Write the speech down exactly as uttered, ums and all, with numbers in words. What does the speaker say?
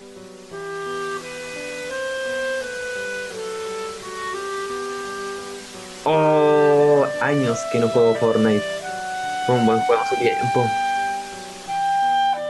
Oh, años que no juego Fortnite. Fue un buen juego en su tiempo.